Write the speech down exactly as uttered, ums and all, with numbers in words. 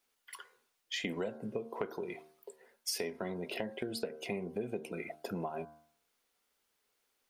She read the book quickly, savoring the characters that came vividly to mind.